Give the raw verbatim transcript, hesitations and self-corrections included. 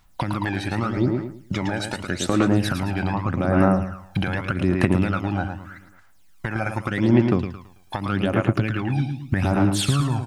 Cuando me lo hicieron a mí, yo me desperté solo en el salón y yo no me acordaba de nada. Yo había perdido, tenía una laguna. Pero la recuperé en un minuto. Cuando ya recuperé yo, uy, me dejaron solo.